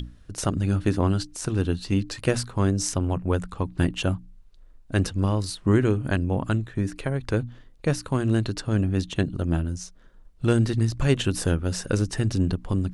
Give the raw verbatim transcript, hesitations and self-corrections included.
It's something of his honest solidity to Gascoigne's somewhat weathercock nature, and to Marl's ruder and more uncouth character Gascoigne lent a tone of his gentler manners, learned in his pagehood service as attendant upon the